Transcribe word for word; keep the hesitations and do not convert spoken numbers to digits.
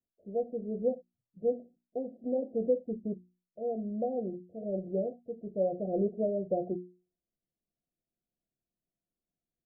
Tu vois ce que je veux dire? Donc, au final, peut-être que c'est un mal pour un bien, peut-être que ça va faire un nettoyage d'un côté.